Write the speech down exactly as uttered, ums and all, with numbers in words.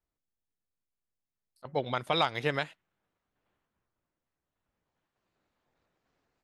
กระป๋องมันฝรั่งใช่ไหม